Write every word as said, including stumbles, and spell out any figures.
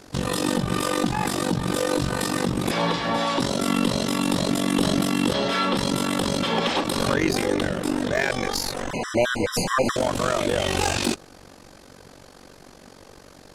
Crazy in there. Madness. Madness. Walk around, yeah.